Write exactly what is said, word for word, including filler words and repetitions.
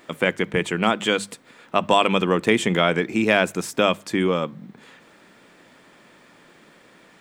effective pitcher, not just a bottom of the rotation guy, that he has the stuff to uh,